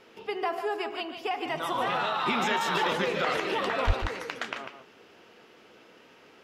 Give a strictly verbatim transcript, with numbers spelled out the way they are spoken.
Ich bin dafür, wir bringen Pierre wieder zurück. Hinsetzen Sie dich mit da.